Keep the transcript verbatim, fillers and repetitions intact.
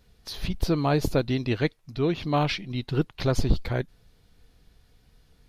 Vizemeister den direkten Durchmarsch in die Drittklassigkeit.